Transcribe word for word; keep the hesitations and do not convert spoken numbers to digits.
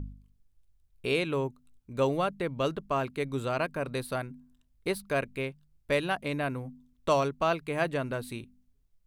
ਇਹ ਲੋਕ ਗਊਆਂ ਤੇ ਬਲਦ ਪਾਲ ਕੇ ਗੁਜ਼ਾਰਾ ਕਰਦੇ ਸਨ, ਇਸ ਕਰਕੇ ਪਹਿਲਾਂ ਇਨ੍ਹਾਂ ਨੂੰ ਧੌਲਪਾਲ ਕਿਹਾ ਜਾਂਦਾ ਸੀ।